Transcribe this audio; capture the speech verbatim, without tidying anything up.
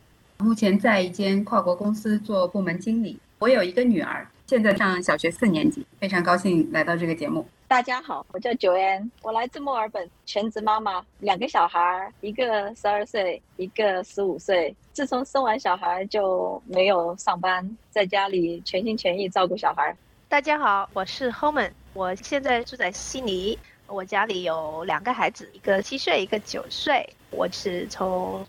目前在一间跨国公司做部门经理。我有一个女儿，现在上小学四年级，非常高兴来到这个节目。大家好，我叫 Joanne， 我来自墨尔本，全职妈妈，两个小孩，一个十二岁，一个十五岁。自从生完小孩就没有上班，在家里全心全意照顾小孩。大家好，我是 Homan， 我现在住在悉尼，我家里有两个孩子，一个七岁，一个九岁。我是从